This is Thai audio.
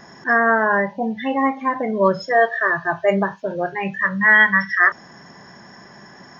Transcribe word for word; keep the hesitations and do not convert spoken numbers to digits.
อ่า คงให้ได้แค่เป็น voucher ค่ะ กับเป็นบัตรส่วนลดในครั้งหน้านะคะ